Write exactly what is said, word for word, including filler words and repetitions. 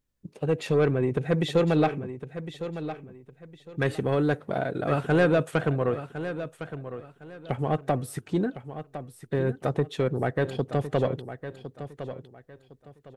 فتة شاورما دي، انت بتحب الشاورما اللحمه دي؟ انت بتحب الشاورما اللحمه دي؟ انت بتحب الشاورما ماشي، بقول لك بقى، لا، خلينا نبدا بفراخ المره دي. خلينا نبدا بفراخ المره دي. تروح مقطع بالسكينه، تروح مقطع بالسكينه قطعتين شاورما، وبعد كده تحطها في طبق، وبعد كده تحطها في طبق، وبعد كده تحطها في طبق.